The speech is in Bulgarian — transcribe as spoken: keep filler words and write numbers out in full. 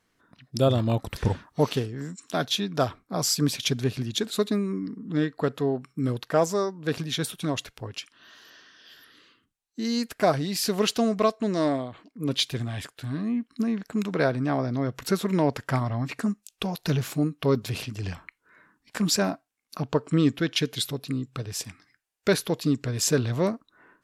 Да, да, малкото Pro. Окей, okay, значи да, аз си мислех, че две хиляди и четиристотин, което ме отказа, две хиляди и шестстотин още повече. И така, и се връщам обратно на, на четиринайсет. И, и викам, добре, али няма да е новия процесор, новата камера. Но викам, този телефон, той е две хиляди лева. Викам сега, а пък минито е четиристотин и петдесет. петстотин и петдесет лева